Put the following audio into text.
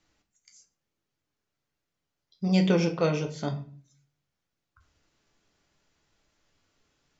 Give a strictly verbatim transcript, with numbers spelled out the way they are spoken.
мне тоже кажется